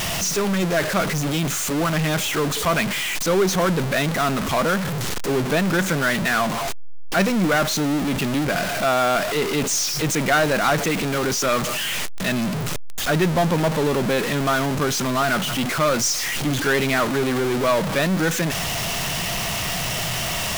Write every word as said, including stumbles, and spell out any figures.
Still made that cut because he gained four and a half strokes putting. It's always hard to bank on the putter, but with Ben Griffin right now, I think you absolutely can do that. Uh, it, it's it's a guy that I've taken notice of, and I did bump him up a little bit in my own personal lineups because he was grading out really, really well. Ben Griffin